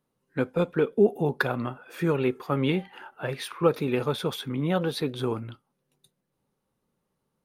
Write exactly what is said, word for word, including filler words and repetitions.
Le peuple Hohokam furent les premiers à exploiter les ressources minières de cette zone.